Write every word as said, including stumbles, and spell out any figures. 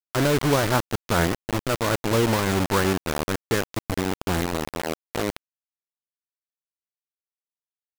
I know who I have to thank whenever I blow my own brains out. I get something to say like,